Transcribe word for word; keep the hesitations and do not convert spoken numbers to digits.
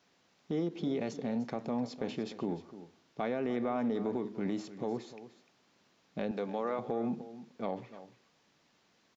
A P S N Katong Special School, Paya Lebar Neighbourhood Police Post, and the Moral Home of